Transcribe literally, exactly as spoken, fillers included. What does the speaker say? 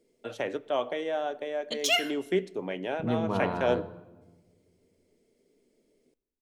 Nó sẽ giúp cho cái cái cái cái new feed của mình á nó Nhưng sạch hơn. mà